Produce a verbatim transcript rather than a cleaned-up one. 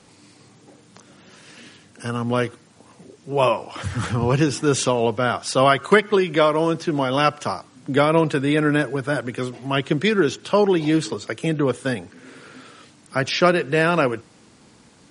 And I'm like, whoa, what is this all about? So I quickly got onto my laptop, got onto the internet with that because my computer is totally useless. I can't do a thing. I'd shut it down. I would